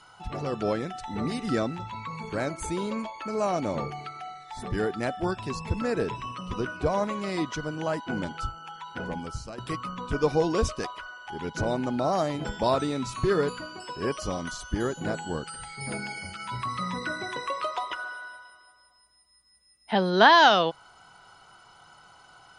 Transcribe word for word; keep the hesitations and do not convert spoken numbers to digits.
Clairvoyant medium Francine Milano. Spirit Network is committed to the dawning age of enlightenment. From the psychic to the holistic, if it's on the mind, body, and spirit, it's on Spirit Network. Hello.